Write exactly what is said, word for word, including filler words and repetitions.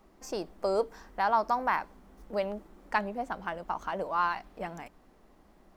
ฉีดปุ๊บแล้วเราต้องแบบเว้นการมีเพศสัมพันธ์หรือเปล่าคะหรือว่ายังไง